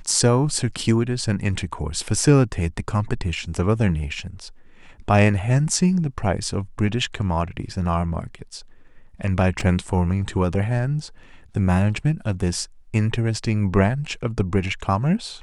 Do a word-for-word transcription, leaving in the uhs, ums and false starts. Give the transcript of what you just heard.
So, circuitous and intercourse facilitate the competitions of other nations by enhancing the price of British commodities in our markets, and by transforming to other hands the management of this interesting branch of the British commerce.